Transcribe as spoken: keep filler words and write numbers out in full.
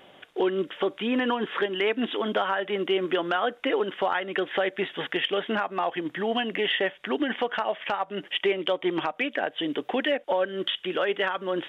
und verdienen unseren Lebensunterhalt, indem wir Märkte und vor einiger Zeit, bis wir es geschlossen haben, auch im Blumengeschäft Blumen verkauft haben, stehen dort im Habit, also in der Kutte. Und die Leute haben uns